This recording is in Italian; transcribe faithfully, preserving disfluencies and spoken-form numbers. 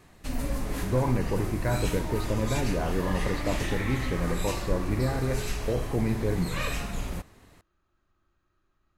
Donne qualificate per questa medaglia avevano prestato servizio nelle forze ausiliarie o come infermiere.